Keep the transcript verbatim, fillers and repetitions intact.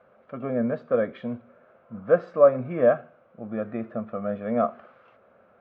If we're going in this direction, this line here will be our datum for measuring up.